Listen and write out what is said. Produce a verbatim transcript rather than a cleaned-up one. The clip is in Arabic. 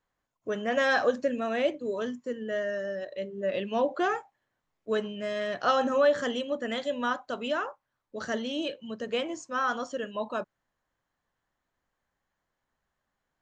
وان انا قلت المواد وقلت ال- ال- الموقع، وان اه ان هو يخليه متناغم مع الطبيعة وخليه متجانس مع عناصر الموقع.